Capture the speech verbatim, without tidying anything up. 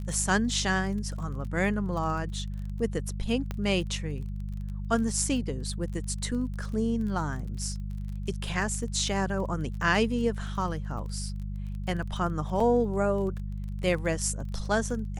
The sun shines on Laburnum Lodge with its pink May tree, on the cedars with its two clean limes. It casts its shadow on the ivy of Holly House, and upon the whole road there rests a pleasant